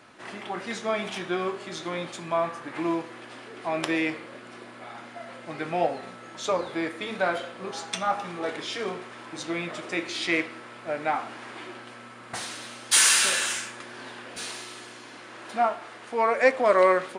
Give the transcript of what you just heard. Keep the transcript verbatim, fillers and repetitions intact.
He, what he's going to do, he's going to mount the glue on the on the mold. So the thing that looks nothing like a shoe is going to take shape uh, now. So, now for Ecuador.